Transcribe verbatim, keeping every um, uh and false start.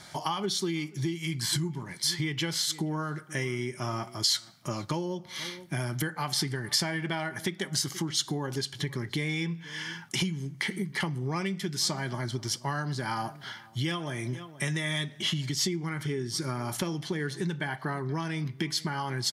Obviously, the exuberance. He had just scored a, uh, a, a goal, uh, very, obviously very excited about it. I think that was the first score of this particular game. He come running to the sidelines with his arms out, yelling, and then he, you could see one of his uh, fellow players in the background running, big smile on his